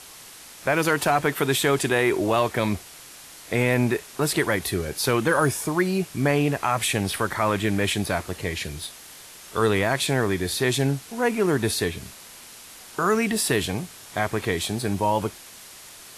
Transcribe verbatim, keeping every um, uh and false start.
That is our topic for the show today. Welcome. And let's get right to it. So there are three main options for college admissions applications. Early action, early decision, regular decision. Early decision applications involve